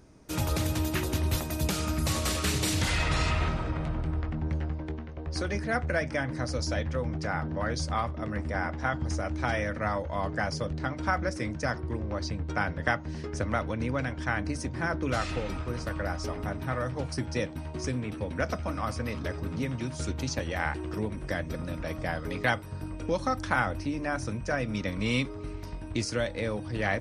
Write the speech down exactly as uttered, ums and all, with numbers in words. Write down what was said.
สวัสดีครับรายการข่าวสดสายตรงจาก Voice of America ภาคภาษาไทยเราออกอากาศสดทั้งภาพและเสียงจากกรุงวอชิงตันนะครับสำหรับวันนี้วันอังคารที่สิบห้าตุลาคมพุทธศักราชสองพันห้าร้อยหกสิบเจ็ดซึ่งมีผมรัตพล อ่อนสนิทและคุณเยี่ยมยุทธสุทธิชยาร่วมกันดำเนินรายการวันนี้ครับหัวข้อข่าวที่น่าสนใจมีดังนี้อิสราเอลขยาย